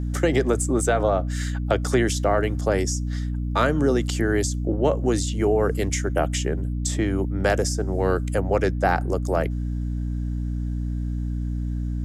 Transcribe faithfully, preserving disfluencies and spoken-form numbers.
bring it. Let's let's have a, a clear starting place. I'm really curious, what was your introduction to medicine work and what did that look like?